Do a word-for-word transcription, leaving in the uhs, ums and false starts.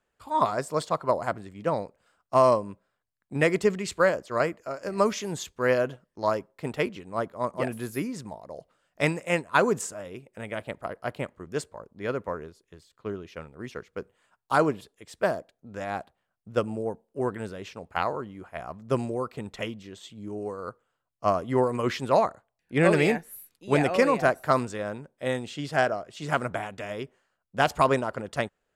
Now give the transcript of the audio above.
cause, let's talk about what happens if you don't. Um, negativity spreads, right? Uh, emotions spread like contagion, like on, on yes. a disease model. And and I would say, and again, I can't I can't prove this part. The other part is is clearly shown in the research, but I would expect that the more organizational power you have, the more contagious your uh, your emotions are. You know oh, what I mean? Yes. When yeah, the kennel oh, tech yes. comes in and she's had a she's having a bad day, that's probably not going to tank